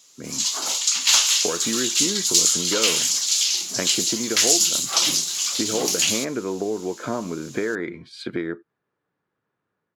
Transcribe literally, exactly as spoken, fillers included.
me. For if you refuse to let them go and continue to hold them, behold, the hand of the Lord will come with very severe